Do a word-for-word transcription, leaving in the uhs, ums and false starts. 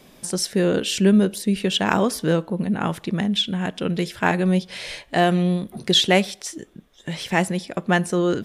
was das für schlimme psychische Auswirkungen auf die Menschen hat. Und ich frage mich, ähm, Geschlecht, ich weiß nicht, ob man so